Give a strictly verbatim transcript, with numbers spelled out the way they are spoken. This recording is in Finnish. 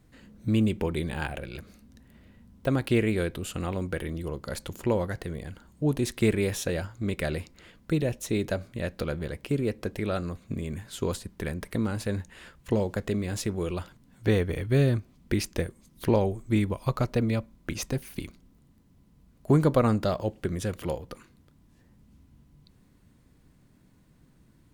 Minipodin äärelle. Tämä kirjoitus on alun perin julkaistu Flow Academian uutiskirjassa ja mikäli pidät siitä ja et ole vielä kirjettä tilannut, niin suosittelen tekemään sen Flow Academian sivuilla double-u double-u double-u piste flow akatemia piste fi. Kuinka parantaa oppimisen flowta?